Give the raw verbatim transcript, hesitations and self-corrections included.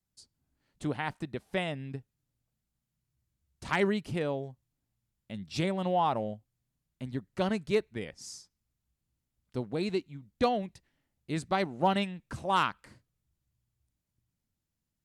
to have to defend Tyreek Hill and Jalen Waddle, and you're going to get this. The way that you don't is by running clock.